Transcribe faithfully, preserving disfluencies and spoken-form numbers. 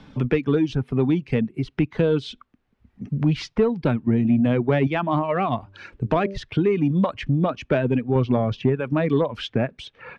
the big loser for the weekend is because we still don't really know where Yamaha are. The bike is clearly much, much better than it was last year. They've made a lot of steps.